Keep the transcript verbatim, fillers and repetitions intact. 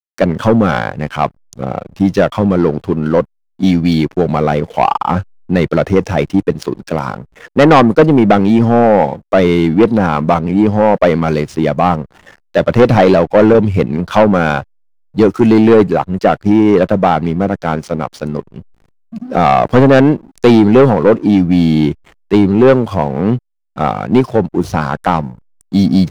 กันเข้ามานะครับที่จะเข้ามาลงทุนรถ อี วี พวงมาลัยขวาในประเทศไทยที่เป็นศูนย์กลางแน่นอนมันก็จะมีบางยี่ห้อไปเวียดนามบางยี่ห้อไปมาเลเซียบ้างแต่ประเทศไทยเราก็เริ่มเห็นเข้ามาเยอะขึ้นเรื่อยๆหลังจากที่รัฐบาลมีมาตรการสนับสนุนเพราะฉะนั้นธีมเรื่องของรถ อี วี ธีมเรื่องของนิคมอุตสาหกรรม อี อี